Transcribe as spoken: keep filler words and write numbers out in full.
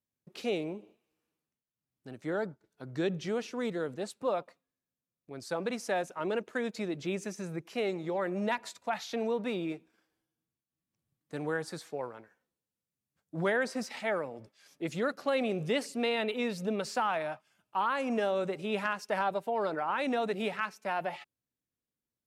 king, and if you're a, a good Jewish reader of this book, when somebody says, I'm going to prove to you that Jesus is the king, your next question will be, then where is his forerunner? Where is his herald? If you're claiming this man is the Messiah, I know that he has to have a forerunner. I know that he has to have a